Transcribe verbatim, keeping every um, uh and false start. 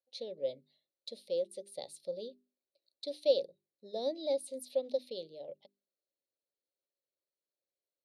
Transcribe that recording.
children to fail successfully? To fail, learn lessons from the failure